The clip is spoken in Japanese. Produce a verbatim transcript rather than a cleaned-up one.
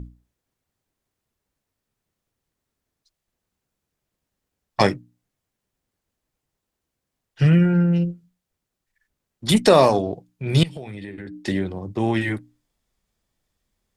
はい。うーん。ギターをにほん入れるっていうのはどういう